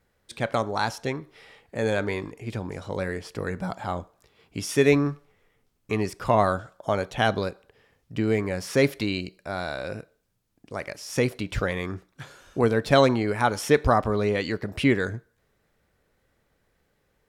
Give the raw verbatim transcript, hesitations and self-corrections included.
kept on lasting. And then, I mean, he told me a hilarious story about how he's sitting in his car on a tablet doing a safety, uh, like a safety training where they're telling you how to sit properly at your computer.